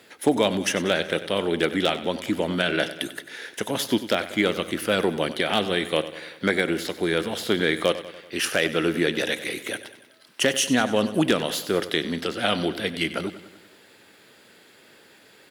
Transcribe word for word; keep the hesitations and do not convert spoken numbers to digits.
Fogalmuk sem lehetett arról, hogy a világban ki van mellettük. Csak azt tudták, ki az, aki felrobbantja házaikat, megerőszakolja az asszonyaikat és fejbe lövi a gyerekeiket. Csecsnyában ugyanaz történt, mint az elmúlt egy évben.